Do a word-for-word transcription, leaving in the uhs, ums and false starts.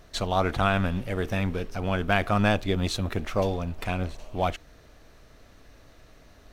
It's a lot of time and everything, but I wanted back on that to give me some control and kind of watch